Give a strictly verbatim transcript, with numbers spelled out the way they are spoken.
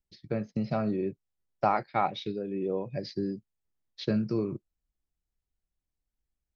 是更倾向于打卡式的旅游，还是深度